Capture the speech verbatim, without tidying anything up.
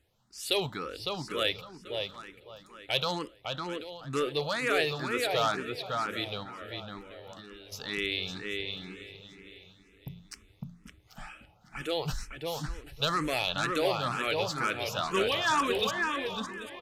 so good, so good. Like, like, like, I don't, I don't. The the way I the way describe I describe Vie Noire is a a. I don't, I don't. Never mind. I don't know how to describe this out. The way I would, the way I would